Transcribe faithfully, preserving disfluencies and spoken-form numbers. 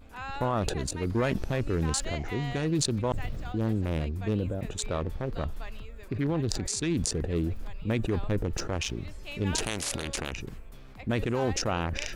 Proprietors of a great paper in this country gave his advice to a young man then about to start a paper. If you want to succeed, said he, make your paper trashy, intensely trashy. Make it all trash,